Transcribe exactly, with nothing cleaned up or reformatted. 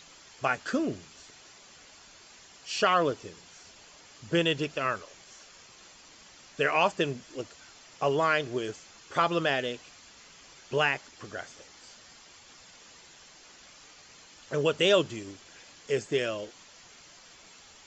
by coons, charlatans, Benedict Arnolds. They're often like, aligned with problematic black progressives. And what they'll do is they'll